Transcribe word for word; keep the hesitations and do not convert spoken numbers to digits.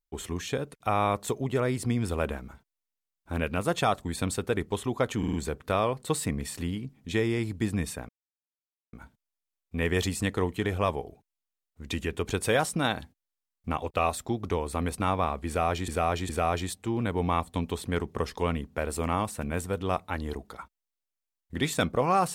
uslyšet a co udělají s mým vzhledem. Hned na začátku jsem se tedy posluchačů zeptal, co si myslí, že je jejich biznisem. Nevěřícně kroutili hlavou. Vždyť je to přece jasné. Na otázku, kdo zaměstnává vizáži, vizáži, vizážistu nebo má v tomto směru proškolený personál, se nezvedla ani ruka. Když jsem prohlásil,